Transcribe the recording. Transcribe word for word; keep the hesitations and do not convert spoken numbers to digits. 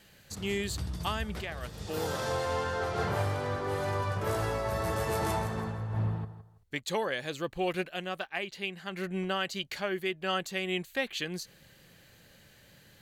News, I'm Gareth Bora. Victoria has reported another one thousand eight hundred ninety COVID nineteen infections